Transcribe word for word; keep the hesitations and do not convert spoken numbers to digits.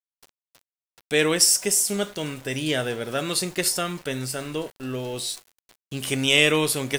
Pero es que es una tontería, de verdad. No sé en qué están pensando los ingenieros o en qué